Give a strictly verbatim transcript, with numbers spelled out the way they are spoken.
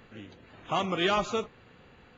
हम रियासत